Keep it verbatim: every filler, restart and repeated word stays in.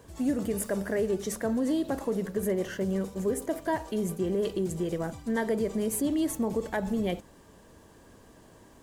В Юргинском краеведческом музее подходит к завершению выставка «Изделия из дерева». Многодетные семьи смогут обменять